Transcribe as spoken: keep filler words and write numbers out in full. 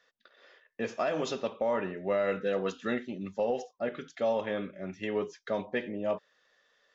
If I was at a party where there was drinking involved, I could call him and he would come pick me up.